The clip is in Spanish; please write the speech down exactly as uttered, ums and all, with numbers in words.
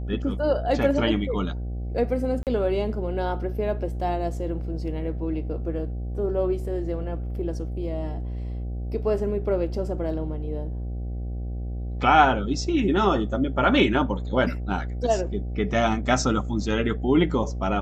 De hecho, hay ya extraño mi cola. Hay personas que lo verían como, no, prefiero apestar a ser un funcionario público, pero tú lo viste desde una filosofía que puede ser muy provechosa para la humanidad. Claro, y sí, no, y también para mí, ¿no? Porque, bueno, nada, que te, claro. que, que te hagan caso los funcionarios públicos para